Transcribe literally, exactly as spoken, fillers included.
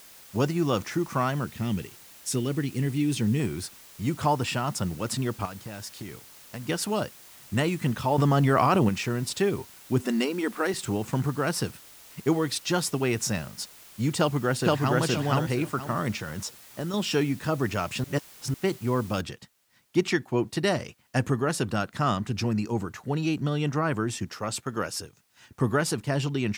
Whether you love true crime or comedy, celebrity interviews or news, you call the shots on what's in your podcast queue. And guess what? Now you can call them on your auto insurance too, with the Name Your Price tool from Progressive. It works just the way it sounds. You tell Progressive tell how Progressive much you want to pay for car insurance, and they'll show you coverage options that fit your budget. Get your quote today at Progressive dot com to join the over twenty-eight million drivers who trust Progressive. Progressive Casualty Insurance